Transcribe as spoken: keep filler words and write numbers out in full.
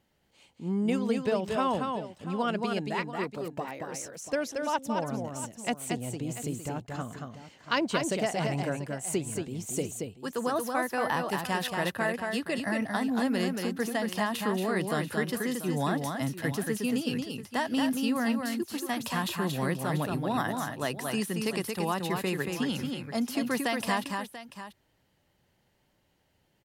Newly, Newly built, built home, home. And you want to be in that group of buyers. buyers. There's, There's lots, lots more on this at C N B C dot com. I'm Jessica Ettinger, C N B C. With the Wells Fargo Active Cash Credit Card, you can earn unlimited two percent cash rewards on purchases you want and purchases you need. That means you earn two percent cash rewards on what you want, like season tickets to watch your favorite team, and two percent cash